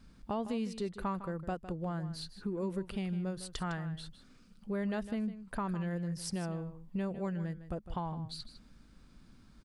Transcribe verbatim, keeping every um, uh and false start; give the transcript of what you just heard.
All these did conquer but the ones who overcame most times, wear nothing commoner than snow, no ornament but palms.